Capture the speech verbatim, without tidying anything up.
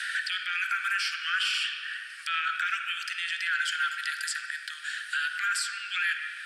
তবে বাংলা গ্রামারের সমাস বা কারক বিভক্তি নিয়ে যদি আলোচনা আপনি দেখতে চান, কিন্তু ক্লাসরুম বলেন